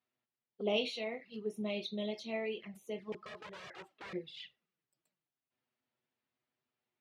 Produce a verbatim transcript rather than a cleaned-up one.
Later he was made military and civil governor of Bruges.